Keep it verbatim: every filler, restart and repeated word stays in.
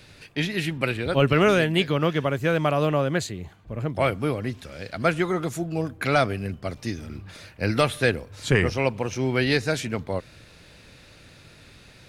Es, es impresionante. O el primero de Nico, ¿no? Que parecía de Maradona o de Messi, por ejemplo. Oh, muy bonito, ¿eh? Además, yo creo que fue un gol clave en el partido, el, el dos cero. Sí. No solo por su belleza, sino por...